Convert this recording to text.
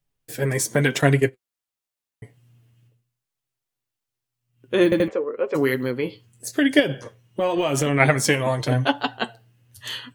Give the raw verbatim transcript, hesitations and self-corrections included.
and they spend it trying to get. It's a, that's a weird movie. It's pretty good. Well, it was. I don't know. I haven't seen it in a long time.